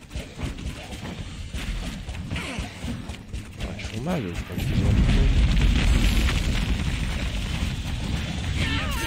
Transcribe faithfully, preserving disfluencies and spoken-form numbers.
Ah, ils font mal, je crois qu'ils ont...